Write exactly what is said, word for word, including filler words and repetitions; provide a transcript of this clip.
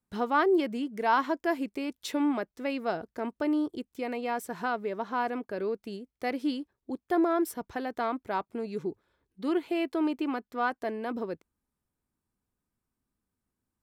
भवान् यदि ग्राहकहितेच्छुं मत्वैव कम्पनी इत्यनया सह व्यवहारं करोति तर्हि उत्तमां सफलतां प्राप्नुयुः, दुर्हेतुमिति मत्वा तन्न भवति।